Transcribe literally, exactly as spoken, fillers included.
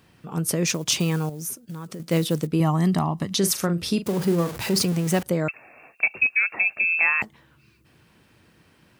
on social channels, not that those are the be-all, end-all, but just from people who are posting things up there.